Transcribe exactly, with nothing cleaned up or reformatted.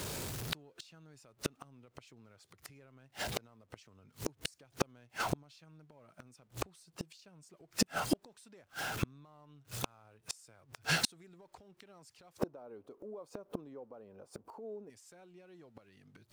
då känner vi så att den andra personen respekterar mig, den andra personen uppskattar mig och man känner bara en så här positiv känsla och, och också det, man är sedd. Så vill du vara konkurrenskraftig där ute, oavsett om du jobbar i en reception, är säljare, jobbar i en butik,